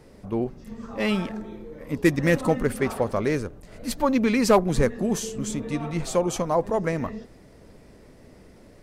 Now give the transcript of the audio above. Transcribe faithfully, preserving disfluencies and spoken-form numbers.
Em entendimento com o prefeito de Fortaleza, disponibiliza alguns recursos no sentido de solucionar o problema.